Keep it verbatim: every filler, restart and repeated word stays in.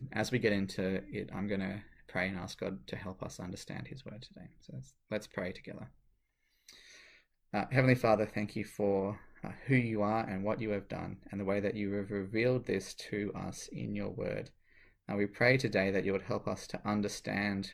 as we get into it, I'm going to pray and ask God to help us understand his word today. So let's, let's pray together. Uh, Heavenly Father, thank you for uh, who you are and what you have done and the way that you have revealed this to us in your word. Uh, we pray today that you would help us to understand